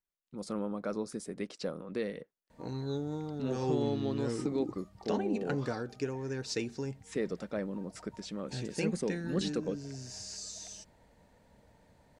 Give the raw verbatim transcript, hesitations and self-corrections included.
もうそのまま画像生成できちゃうので、もうものすごくこう精度高いものも作ってしまうし、それこそ文字とか